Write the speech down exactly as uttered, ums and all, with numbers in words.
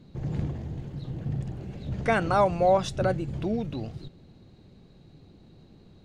Canal mostra de tudo.